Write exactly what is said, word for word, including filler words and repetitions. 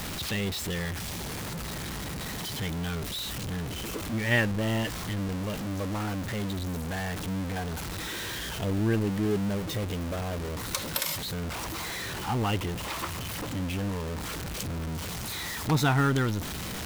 space there to take notes. And you add that and the, the line pages in the back, and you got a, a really good note-taking Bible. So I like it in general. Um, once I heard there was a